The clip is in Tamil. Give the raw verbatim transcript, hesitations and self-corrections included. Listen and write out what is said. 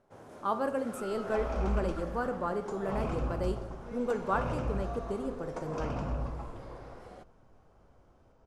அவர்களின் செயல்கள் உங்களை எவ்வாறு பாதித்துள்ளன என்பதை உங்கள் வாழ்க்கை துணைக்கு தெரியப்படுத்துங்கள்.